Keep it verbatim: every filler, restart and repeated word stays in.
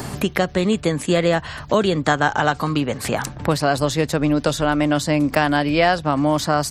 política penitenciaria orientada a la convivencia. Pues a las dos y ocho minutos, hora menos en Canarias, vamos a